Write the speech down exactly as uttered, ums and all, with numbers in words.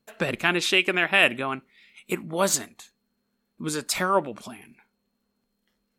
deathbed, kind of shaking their head, going, it wasn't. It was a terrible plan.